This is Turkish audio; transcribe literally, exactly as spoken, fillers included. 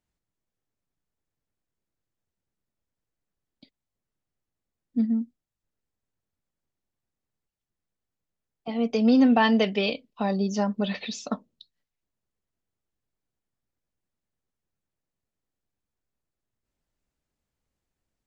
Hı hı. Evet, eminim ben de bir parlayacağım bırakırsam.